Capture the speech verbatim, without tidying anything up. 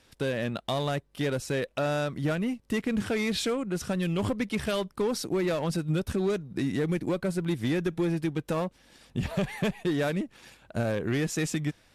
en al die keer sê, um, Jannie, teken gou hier so, dis gaan jou nog 'n bietjie geld kos, o ja, ons het net gehoor, jy moet ook asseblief weer deposito betaal, Jannie, uh, reassessing